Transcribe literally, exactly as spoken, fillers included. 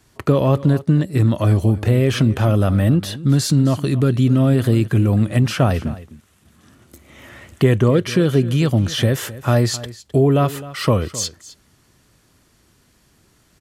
Abgeordneten im Europäischen Parlament müssen noch über die Neuregelung entscheiden. Der deutsche Regierungschef heißt Olaf Scholz.